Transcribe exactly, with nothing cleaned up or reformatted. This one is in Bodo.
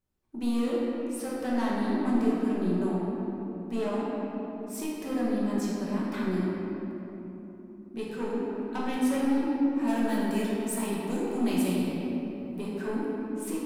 बेयो सतना मन्दिरफोरनि न', बेयाव सिख धोरोमनि मानसिफोरा थाङो। बेखौ अमृतसरनि हरमन्दिर साहिबबो बुंनाय जायो। बेखौ सिख